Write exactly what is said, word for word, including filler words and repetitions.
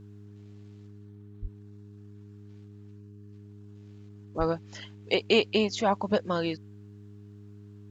Ouais, ouais. Et, et, et tu as complètement raison.